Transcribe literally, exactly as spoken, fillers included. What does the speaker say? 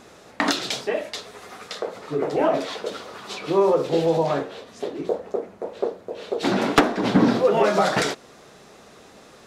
Sit. Good boy. Good boy. Steady. Good boy, Marcus.